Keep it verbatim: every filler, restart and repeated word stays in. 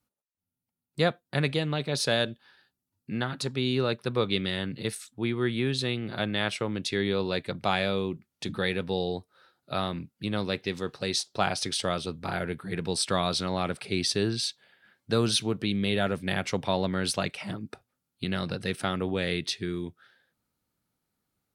Yep. And again, like I said, not to be like the boogeyman, if we were using a natural material like a biodegradable, um, you know, like they've replaced plastic straws with biodegradable straws in a lot of cases, those would be made out of natural polymers like hemp, you know, that they found a way to